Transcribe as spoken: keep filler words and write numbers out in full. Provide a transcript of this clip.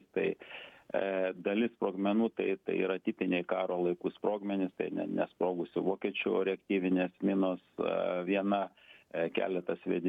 tai e, dalis sprogmenų tai, tai yra tipiniai karo laikų sprogmenys, tai ne, nesprogusių vokiečių reaktyvinės minos, e, viena, e, keletas sviedinių